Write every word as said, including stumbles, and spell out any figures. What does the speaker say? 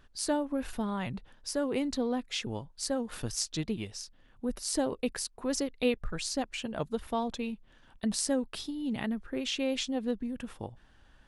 so refined, so intellectual, so fastidious, with so exquisite a perception of the faulty, and so keen an appreciation of the beautiful.